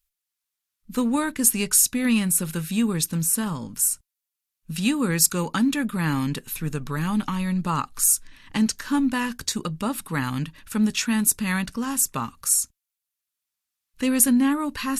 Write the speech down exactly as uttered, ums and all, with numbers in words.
The work is the experience of the viewers themselves. Viewers go underground through the brown iron box and come back to above ground from the transparent glass box. There is a narrow passage